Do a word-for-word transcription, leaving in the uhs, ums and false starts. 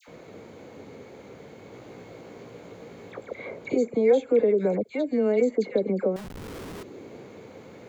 Песня «Я скоро ребенок» Лариса Черникова.